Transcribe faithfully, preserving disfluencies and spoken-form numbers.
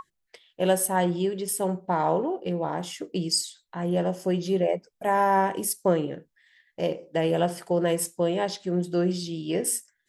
Ela saiu de São Paulo, eu acho, isso. Aí ela foi direto para Espanha. É, daí ela ficou na Espanha, acho que uns dois dias.